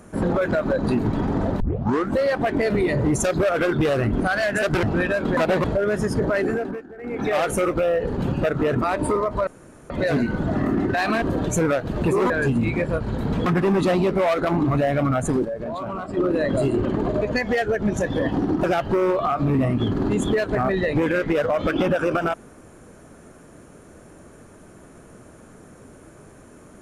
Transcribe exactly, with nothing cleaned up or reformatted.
Silver tub है जी। बोलते या पट्टे भी है? ये सब अडल्ट पेयर हैं, सारे अडल्ट ब्रीडर। और वैसे इसके प्राइसेस अपडेट करेंगे क्या? आठ सौ रुपए पर पेयर। आठ सौ रुपए पर पेयर। डायमंड सिल्वर ठीक है सर। क्वांटिटी में चाहिए तो और कम हो जाएगा, मुनासिब हो जाएगा, और मुनासिब हो जाएगा जी। कितने पेयर तक मिल सकते हैं? तक आपको आप मिल जाएंगे तीस पेयर तक मिल जाएंगे ब्रीडर पेयर। और पट्टे तकरीबन